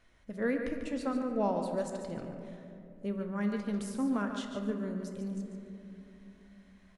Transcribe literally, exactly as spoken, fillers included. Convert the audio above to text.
The very pictures on the walls rested him. They reminded him so much of the rooms in his